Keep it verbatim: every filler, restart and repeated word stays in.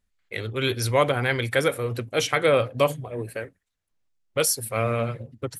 يعني بنقول الاسبوع ده هنعمل كذا، فما تبقاش حاجه ضخمه قوي، فاهم؟ بس ف